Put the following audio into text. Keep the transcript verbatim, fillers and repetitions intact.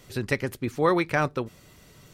and tickets before we count the